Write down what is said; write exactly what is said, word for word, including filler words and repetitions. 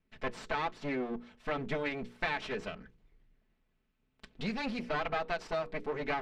that stops you from doing fascism. Do you think he thought about that stuff before he got